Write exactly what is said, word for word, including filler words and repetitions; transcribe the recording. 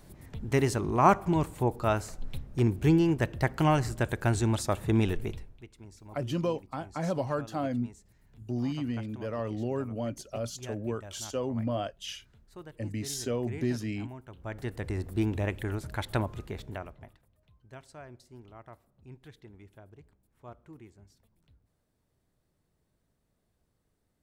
there is a lot more focus in bringing the technologies that the consumers are familiar with. Which means uh, Jimbo, I, I have a hard time believing that our Lord wants us to work so much so and be so busy. Amount of budget that is being directed to custom application development. That's why I'm seeing a lot of interest in vFabric for two reasons.